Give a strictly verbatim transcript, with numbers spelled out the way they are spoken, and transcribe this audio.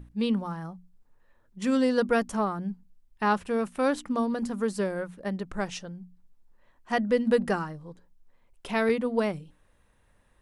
Meanwhile, Julie Le Breton, after a first moment of reserve and depression, had been beguiled, carried away.